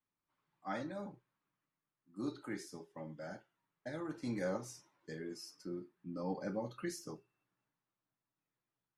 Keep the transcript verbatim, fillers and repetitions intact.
I know. Good crystal from bad. Everything else there is to know about crystal.